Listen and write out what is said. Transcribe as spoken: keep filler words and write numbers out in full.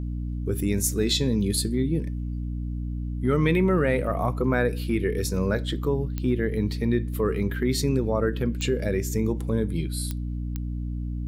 with the installation and use of your unit. Your Mini Mireille or Aquamatic heater is an electrical heater intended for increasing the water temperature at a single point of use.